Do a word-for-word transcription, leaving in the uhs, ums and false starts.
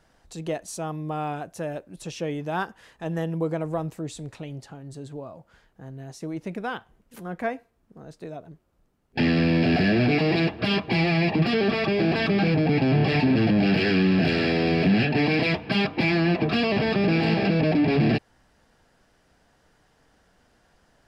to get some uh, to, to show you that, and then we're going to run through some clean tones as well and uh, see what you think of that. Okay, well, let's do that then.